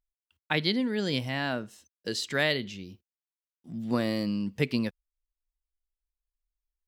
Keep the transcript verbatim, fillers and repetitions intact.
I didn't really have a strategy when picking a